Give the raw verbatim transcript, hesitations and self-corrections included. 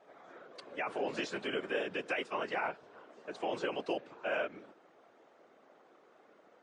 Ja, voor ons is het natuurlijk de, de tijd van het jaar. Het is voor ons helemaal top. Um,